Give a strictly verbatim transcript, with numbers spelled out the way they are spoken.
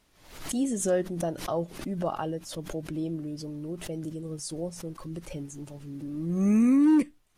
Diese sollten dann auch über alle zur Problemlösung notwendigen Ressourcen und Kompetenzen verfügen.